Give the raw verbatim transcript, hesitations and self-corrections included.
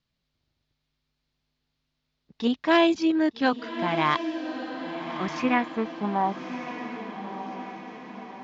議会事務局からお知らせします。